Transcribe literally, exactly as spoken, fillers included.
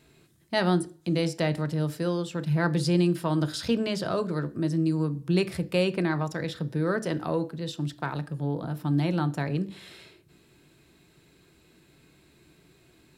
Ja, want in deze tijd wordt heel veel een soort herbezinning van de geschiedenis ook. Er wordt met een nieuwe blik gekeken naar wat er is gebeurd. En ook de soms kwalijke rol van Nederland daarin.